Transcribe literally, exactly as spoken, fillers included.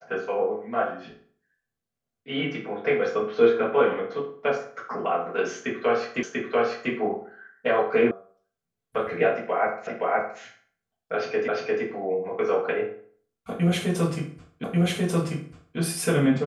Isto é só imagens. E tipo, tem bastante pessoas que apoiam, mas tu estás de que lado? Se tipo, tu achas que tipo, tu achas que tipo, é ok para criar tipo arte, tipo arte, acho que é, acho que é tipo uma coisa ok. Eu acho que é tão tipo, eu acho que é tão tipo, eu sinceramente